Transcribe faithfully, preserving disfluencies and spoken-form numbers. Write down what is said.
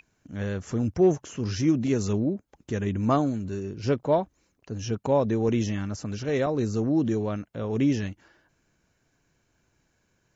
foi um povo que surgiu de Esaú, que era irmão de Jacó. Portanto, Jacó deu origem à nação de Israel, Esaú deu a, a origem